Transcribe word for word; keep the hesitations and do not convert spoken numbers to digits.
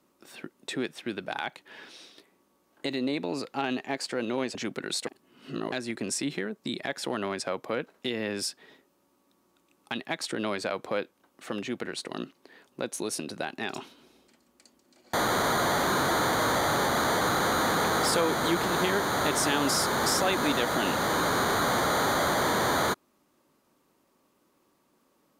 th to it through the back. It enables an extra noise Jupiter Storm. As you can see here, the X O R noise output is an extra noise output from Jupiter Storm. Let's listen to that now. So you can hear it sounds slightly different.